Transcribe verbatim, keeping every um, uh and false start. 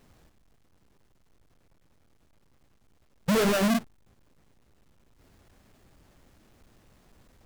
Yemen